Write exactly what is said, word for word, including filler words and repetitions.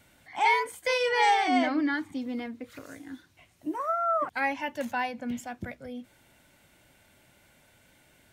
And Steven! No, not Steven and Victoria. No! I had to buy them separately.